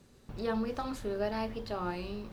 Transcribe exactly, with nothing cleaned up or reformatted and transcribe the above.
ยังไม่ต้องซื้อก็ได้พี่จอย